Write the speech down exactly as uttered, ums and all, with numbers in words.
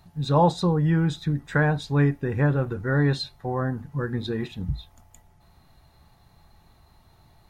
It is also used to translate the head of the various foreign organizations.